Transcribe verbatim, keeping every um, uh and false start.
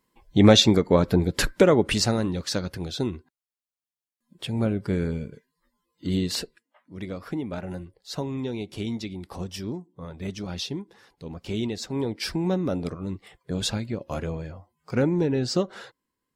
임하신 것과 같은 그 특별하고 비상한 역사 같은 것은 정말 그 이 우리가 흔히 말하는 성령의 개인적인 거주, 어, 내주하심, 또 막 개인의 성령 충만만으로는 묘사하기 어려워요. 그런 면에서